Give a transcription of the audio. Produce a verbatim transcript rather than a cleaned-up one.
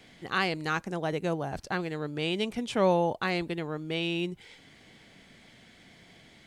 I am not going to let it go left. I'm going to remain in control. I am going to remain